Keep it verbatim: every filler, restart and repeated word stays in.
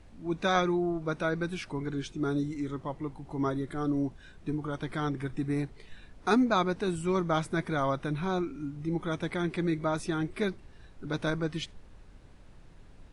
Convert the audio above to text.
وتار و بەتایبەتش کۆنگرە نیشتیمانی ڕپابلک و کۆماریەکان و دموکراتەکان گرتی بێ ئەم بابەتە زۆر باس نەکراوە تەنها دیموکراتەکان کەمێک باسییان کرد بەتایبەتش